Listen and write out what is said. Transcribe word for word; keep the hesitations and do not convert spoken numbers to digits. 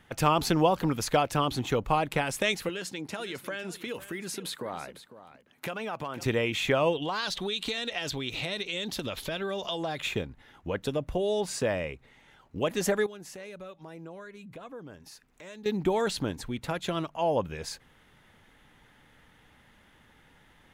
Thompson, welcome to the Scott Thompson Show podcast. Thanks for listening. Tell your friends. Feel free to subscribe. Coming up on today's show, last weekend as we head into the federal election, what do the polls say? What does everyone say about minority governments and endorsements? We touch on all of this